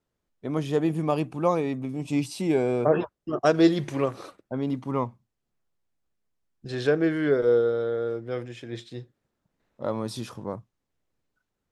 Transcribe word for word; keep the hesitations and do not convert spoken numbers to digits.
Mais moi, j'ai jamais vu Marie Poulain et j'ai ici euh, Ah, Amélie Poulain. Amélie Poulain. J'ai jamais vu euh, Bienvenue chez les Ch'tis. Ouais, moi aussi, je crois pas.